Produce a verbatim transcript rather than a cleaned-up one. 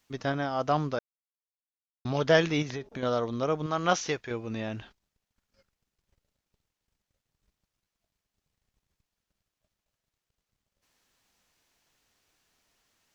Bir tane adam da model de izletmiyorlar bunlara. Bunlar nasıl yapıyor bunu yani?